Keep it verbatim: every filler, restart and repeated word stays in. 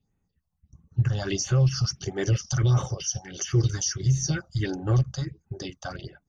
Realizó sus primeros trabajos en el sur de Suiza y el norte de Italia.